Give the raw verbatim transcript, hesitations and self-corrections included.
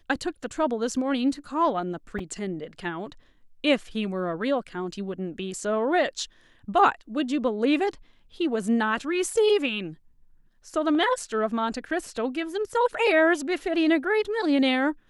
I took the trouble this morning to call on the pretended count. If he were a real count, he wouldn't be so rich. But, would you believe it? He was not receiving. So the master of Monte Cristo gives himself airs befitting a great millionaire,